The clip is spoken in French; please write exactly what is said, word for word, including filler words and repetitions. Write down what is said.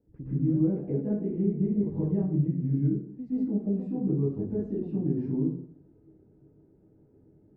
du joueur est intégré dès les premières minutes du jeu, puisqu'en fonction de votre perception des choses,